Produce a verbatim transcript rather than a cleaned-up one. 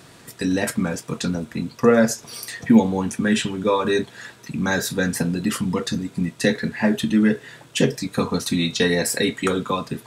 if the left mouse button has been pressed. If you want more information regarding the mouse events and the different buttons you can detect and how to do it, check the Coco Studio J S A P I guide they've